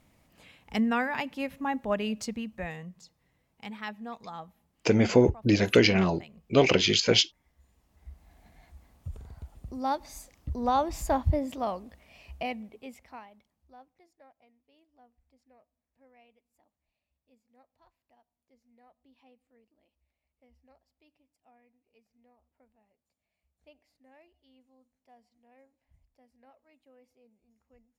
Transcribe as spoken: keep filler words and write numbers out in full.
També fou director general dels registres. Love, love suffers long and is kind. Love does not envy, love does not parade itself, is not puffed up, does not behave rudely, does not speak its own, is not provoked, thinks no evil, does no does not rejoice in